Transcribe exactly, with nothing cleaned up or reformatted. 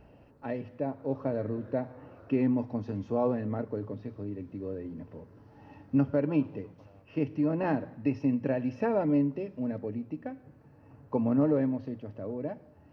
a esta hoja de ruta que hemos consensuado en el marco del Consejo Directivo de INAPOV. Nos permite gestionar descentralizadamente una política, como no lo hemos hecho hasta ahora,